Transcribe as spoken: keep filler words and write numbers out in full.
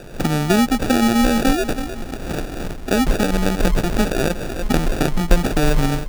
die Winkel zueinander sind und hören dann tatsächlich auf, nachsuchen beim Hören.